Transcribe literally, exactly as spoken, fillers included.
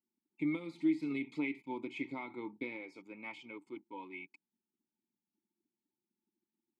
He most recently played for the Chicago Bears of the National Football League.